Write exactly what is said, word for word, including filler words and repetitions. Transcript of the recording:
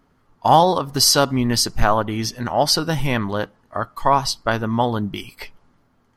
All of the sub-municipalities and also the hamlet are crossed by the Molenbeek.